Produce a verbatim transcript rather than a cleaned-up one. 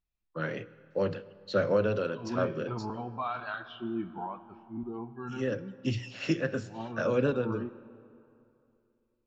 right? Order, so I ordered on a Oh, wait, the tablet. robot actually brought the food over to Yeah, me? yes, I Wow, that's ordered on the great.